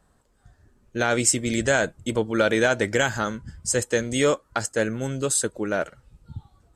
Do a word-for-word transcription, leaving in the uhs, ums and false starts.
La visibilidad y popularidad de Graham se extendió hasta el mundo secular.